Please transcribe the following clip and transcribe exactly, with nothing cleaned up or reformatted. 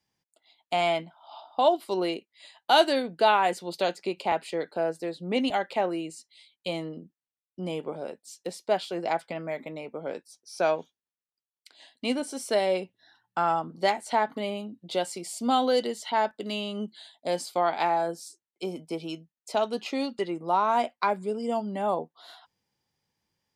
And hopefully other guys will start to get captured, because there's many R. Kellys in neighborhoods, especially the African-American neighborhoods. So needless to say, um, that's happening. Jussie Smollett is happening. As far as, it, did he tell the truth? Did he lie? I really don't know.